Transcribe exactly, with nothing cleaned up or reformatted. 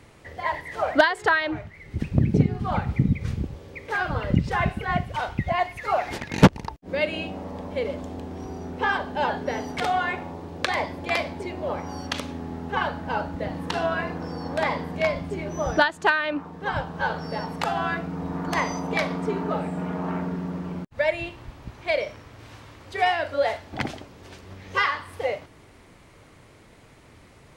That's score. Last time. Two more. Come on, sharks, let's up. That's score. Ready, hit it. Pop up that score. Let's get two more. Pop up that score. Let's get two more. Last time. Pop up that score. Let's get two more. Ready, hit it. Dribble it. Pass it.